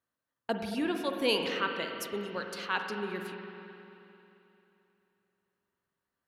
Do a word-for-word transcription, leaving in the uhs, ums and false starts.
A beautiful thing happens when you are tapped into your future.